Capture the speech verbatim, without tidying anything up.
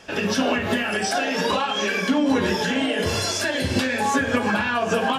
The joint down and stay popping, do it again. Statements in the mouths of my